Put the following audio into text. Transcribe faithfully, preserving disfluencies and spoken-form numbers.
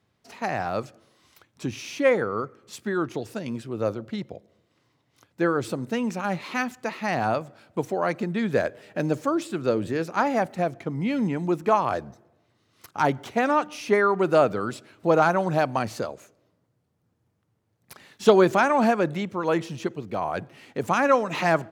have to share spiritual things with other people. There are some things I have to have before I can do that. And the first of those is I have to have communion with God. I cannot share with others what I don't have myself. So if I don't have a deep relationship with God, if I don't have